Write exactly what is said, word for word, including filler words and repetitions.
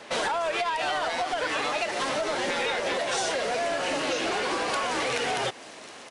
Oh yeah, I know. Hold on. I gotta, hold on.